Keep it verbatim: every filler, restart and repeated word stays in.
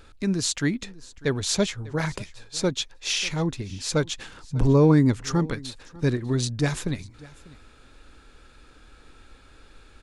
In the street, there was such a racket, such shouting, such blowing of trumpets, that it was deafening.